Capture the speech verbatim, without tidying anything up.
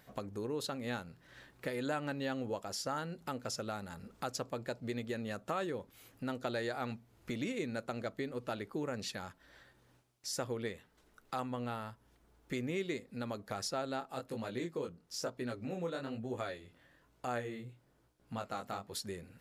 Pagdurusang iyan, kailangan niyang wakasan ang kasalanan at sapagkat binigyan niya tayo ng kalayaang piliin na tanggapin o talikuran siya, sa huli, ang mga pinili na magkasala at tumalikod sa pinagmumula ng buhay ay matatapos din.